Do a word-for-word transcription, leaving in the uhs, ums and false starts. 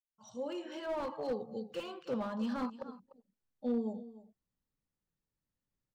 거의 회화하고 뭐 게임도 많이 하고 어.